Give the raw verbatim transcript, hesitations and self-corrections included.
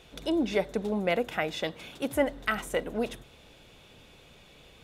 injectable medication. It's an acid which